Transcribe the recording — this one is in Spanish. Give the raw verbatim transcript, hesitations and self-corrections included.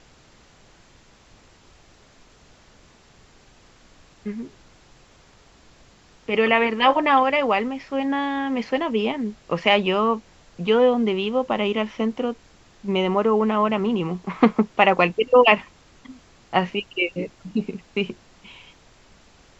Ujú. Pero la verdad, una hora igual me suena, me suena bien. O sea, yo, yo de donde vivo para ir al centro me demoro una hora mínimo para cualquier lugar. Así que sí.